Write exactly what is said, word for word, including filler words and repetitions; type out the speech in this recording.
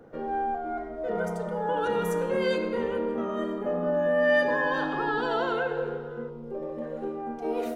Die